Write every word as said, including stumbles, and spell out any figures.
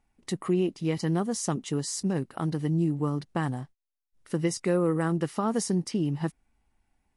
to create yet another sumptuous smoke under the New World banner. For this go-around the Fatherson team have